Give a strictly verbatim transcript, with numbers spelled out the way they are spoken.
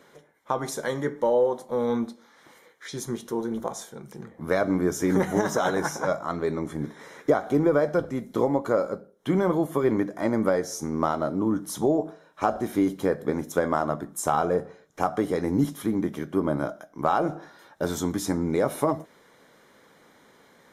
habe ich es eingebaut und schieße mich tot in was für ein Ding. Werden wir sehen, wo es alles äh, Anwendung findet. Ja, gehen wir weiter. Die Dromoka Dünenruferin mit einem weißen Mana null zwei hat die Fähigkeit, wenn ich zwei Mana bezahle, tappe ich eine nicht fliegende Kreatur meiner Wahl. Also so ein bisschen ein Nerver.